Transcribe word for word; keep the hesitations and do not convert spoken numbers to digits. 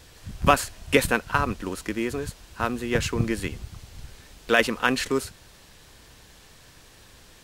Was gestern Abend los gewesen ist, haben Sie ja schon gesehen. Gleich im Anschluss